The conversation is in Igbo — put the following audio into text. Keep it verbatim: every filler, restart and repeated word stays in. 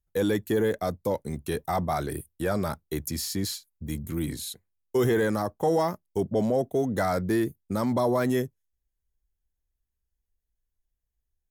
elekere atọ nke abalị ya na eighty-six degrees. Ohere na-akọwa okpomọkụ ga-adị na mbawanye